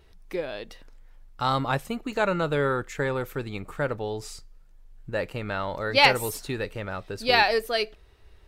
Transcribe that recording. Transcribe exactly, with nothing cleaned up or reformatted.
Good. Um, I think we got another trailer for The Incredibles that came out, or yes. Incredibles two that came out this yeah, week. Yeah, it was like